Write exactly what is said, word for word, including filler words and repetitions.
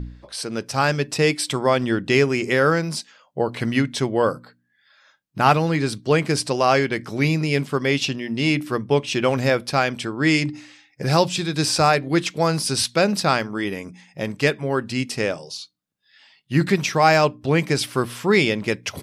and the time it takes to run your daily errands or commute to work. Not only does Blinkist allow you to glean the information you need from books you don't have time to read, it helps you to decide which ones to spend time reading and get more details. You can try out Blinkist for free and get